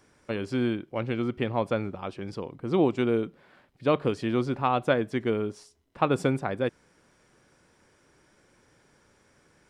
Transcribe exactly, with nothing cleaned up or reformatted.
也是完全就是偏好站着打的选手。可是我觉得比较可惜的就是他在这个他的身材在